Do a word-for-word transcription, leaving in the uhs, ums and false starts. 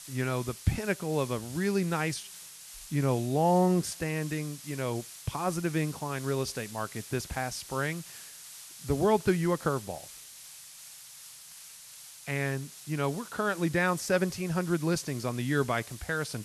you know, the pinnacle of a really nice, you know, long-standing, you know, positive incline real estate market this past spring, the world threw you a curveball. And, you know, we're currently down seventeen hundred listings on the year by comparison